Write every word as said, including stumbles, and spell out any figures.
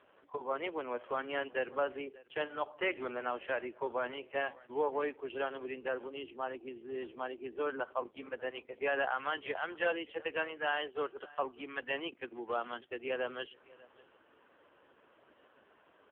کۆبانی بوون وەتوانیان دەربازی چەند نقطەیەک بن لە ناو شاری کۆبانی کە بۆ ڕۆی کوژران و برینداربوونی ژمارەی ژمارەی زۆر لە خەڵکی مەدەنی کە دیارە ئامانجی ئەم جاری چەتەکانی داهاتوو زۆرتر خەڵکی مەدەنی کرد بوو بە ئامانج کە دیارە ئەمەش